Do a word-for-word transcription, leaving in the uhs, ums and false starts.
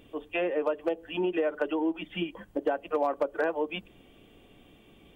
उसके एवज में क्रीमी लेयर का जो ओबीसी जाति प्रमाण पत्र है वो भी